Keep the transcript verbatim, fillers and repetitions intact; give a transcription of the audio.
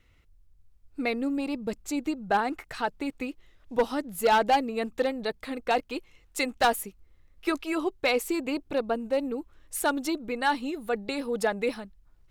ਮੈਨੂੰ ਮੇਰੇ ਬੱਚੇ ਦੇ ਬੈਂਕ ਖਾਤੇ 'ਤੇ ਬਹੁਤ ਜ਼ਿਆਦਾ ਨਿਯੰਤਰਣ ਰੱਖਣ ਕਰਕੇ ਚਿੰਤਾ ਸੀ ਕਿਉਂਕਿ ਉਹ ਪੈਸੇ ਦੇ ਪ੍ਰਬੰਧਨ ਨੂੰ ਸਮਝੇ ਬਿਨਾਂ ਹੀ ਵੱਡੇ ਹੋ ਜਾਂਦੇ ਹਨ।